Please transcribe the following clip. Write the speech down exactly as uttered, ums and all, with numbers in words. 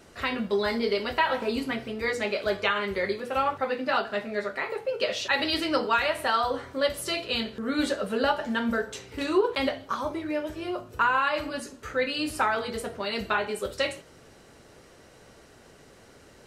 kind of blended in with that. Like I use my fingers and I get like down and dirty with it all. Probably can tell because my fingers are kind of pinkish. I've been using the Y S L lipstick in Rouge Volupte number two. And I'll be real with you, I was pretty sorely disappointed by these lipsticks.